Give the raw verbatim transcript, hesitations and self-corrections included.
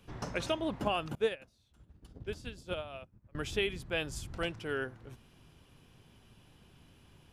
I stumbled upon this. This is uh, a Mercedes-Benz Sprinter